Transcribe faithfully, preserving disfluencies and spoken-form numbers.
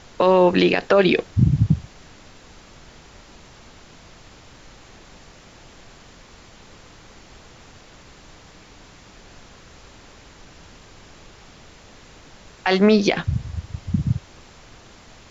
Obligatorio. Almilla.